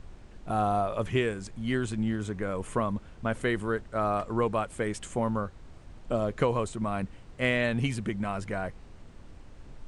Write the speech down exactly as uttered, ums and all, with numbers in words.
uh, of his years and years ago from my favorite uh, robot-faced former uh, co-host of mine, and he's a big Nas guy.